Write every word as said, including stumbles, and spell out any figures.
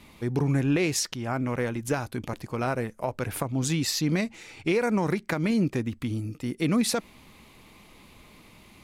I Brunelleschi hanno realizzato in particolare opere famosissime, erano riccamente dipinti e noi sappiamo